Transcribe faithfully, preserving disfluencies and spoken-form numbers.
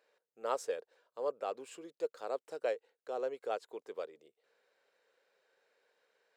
না স্যার, আমার দাদুর শরীরটা খারাপ থাকায় কাল আমি কাজ করতে পারিনি।